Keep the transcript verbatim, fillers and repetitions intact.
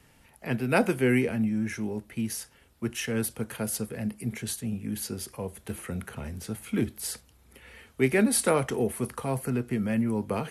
And another very unusual piece which shows percussive and interesting uses of different kinds of flutes. We're going to start off with Carl Philipp Emanuel Bach